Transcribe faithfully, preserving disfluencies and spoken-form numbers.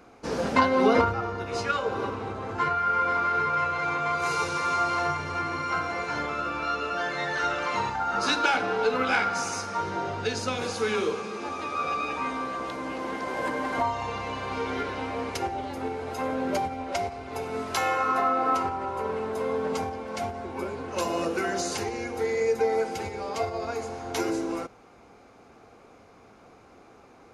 And welcome to the show! Sit back and relax. This song is for you.